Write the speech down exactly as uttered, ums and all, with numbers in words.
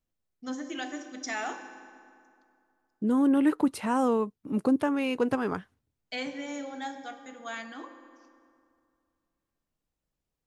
No sé si lo has escuchado. No, no lo he escuchado. Cuéntame, cuéntame más. Es de un autor peruano